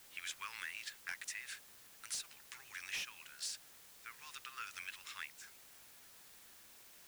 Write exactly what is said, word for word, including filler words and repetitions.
He was well-made, active, and somewhat broad in the shoulders, though rather below the middle height.